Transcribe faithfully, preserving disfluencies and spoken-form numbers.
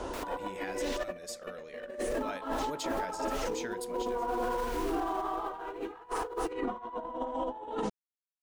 that he hasn't done this earlier. But what's your guys' take? I'm sure it's much different.